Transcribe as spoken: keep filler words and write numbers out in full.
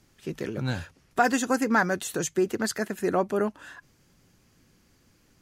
Ναι. Πάντως εγώ θυμάμαι ότι στο σπίτι μας κάθε φθινόπωρο